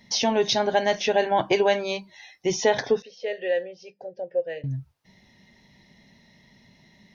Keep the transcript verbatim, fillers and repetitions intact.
le tiendra naturellement éloigné des cercles officiels de la musique contemporaine.